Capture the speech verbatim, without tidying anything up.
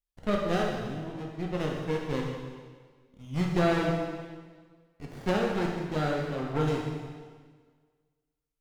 tough out. People have said that you guys, it sounds like you guys are really